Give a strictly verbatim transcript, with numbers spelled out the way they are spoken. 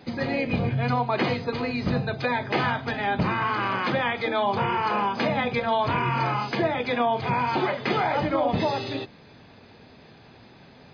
And all my Jason Lee's in the back laughing at me, bagging on me, tagging on me, sagging on me, bragging on me.